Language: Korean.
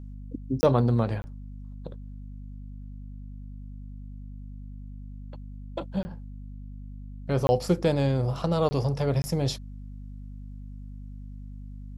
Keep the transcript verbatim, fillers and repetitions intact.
진짜 맞는 말이야. 그래서 없을 때는 하나라도 선택을 했으면 싶